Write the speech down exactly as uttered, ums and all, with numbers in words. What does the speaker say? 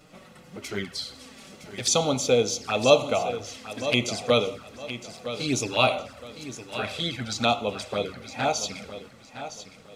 retreats. If someone says, I love God, and hates his brother, he is a liar. For he who does not love his brother has seen him.